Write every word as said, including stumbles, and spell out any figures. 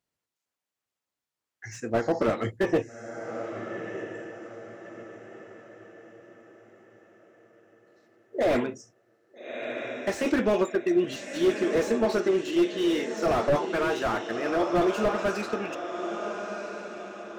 Você vai comprando. É, mas é sempre bom você ter um dia que. É sempre bom você ter um dia que, sei lá, coloca o pé na jaca, né? Normalmente não dá pra fazer isso todo dia.